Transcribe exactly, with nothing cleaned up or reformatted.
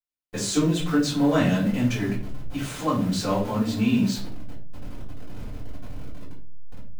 As soon as Prince Milan entered, he flung himself on his knees.